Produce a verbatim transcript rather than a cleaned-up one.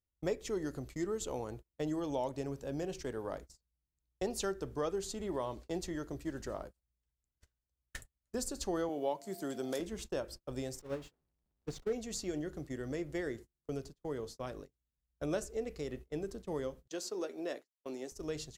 Make sure your computer is on and you are logged in with administrator rights. Insert the Brother C D ROM into your computer drive. This tutorial will walk you through the major steps of the installation. The screens you see on your computer may vary from the tutorial slightly. Unless indicated in the tutorial, just select Next on the installation screen.